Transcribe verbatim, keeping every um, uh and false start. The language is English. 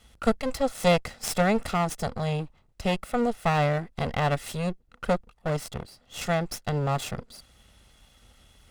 Cook until thick, stirring constantly. Take from the fire and add a few cooked oysters, shrimps, and mushrooms.